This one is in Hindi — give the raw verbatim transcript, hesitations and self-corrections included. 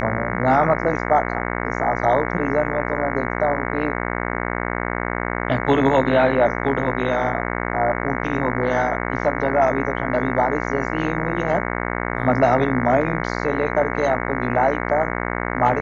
यहाँ मतलब इस साउथ रीजन में तो मैं देखता हूँ कि कुर्ग हो गया, एयरपोर्ट हो गया, ऊटी हो गया, ये सब जगह अभी तो ठंड, अभी बारिश जैसी ही हुई है, मतलब अभी मई से लेकर के आपको जुलाई तक बारिश